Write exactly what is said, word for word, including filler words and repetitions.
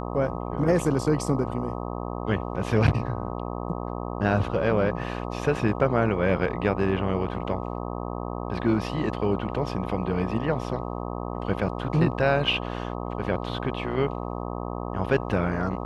Ouais, mais c'est les seuls qui sont déprimés. Oui, bah, c'est vrai. Mais après, ouais, ça c'est pas mal, ouais, re- garder les gens heureux tout le temps. Parce que aussi, être heureux tout le temps, c'est une forme de résilience, hein. Tu préfères toutes les Mm. tâches, tu préfères tout ce que tu veux. Et en fait, t'as un,